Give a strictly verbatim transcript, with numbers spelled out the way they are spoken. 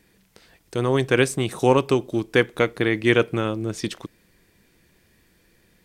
То е много интересно и хората около теб как реагират на, на всичко.